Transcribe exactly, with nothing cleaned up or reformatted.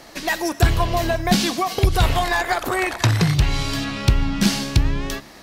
Le gusta como le metí, hueputa, ponle repeat.